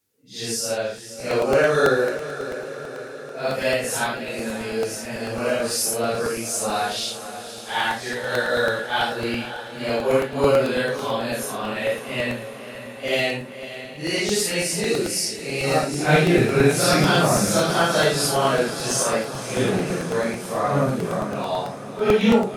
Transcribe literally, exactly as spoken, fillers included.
just, uh, you know, whatever event is happening in the news, and then whatever celebrity slash actor or athlete, you know, what, what are their comments on it, and and it just makes news. And I get it, but it's sometimes sometimes I just want to just like get a break from from it all. But you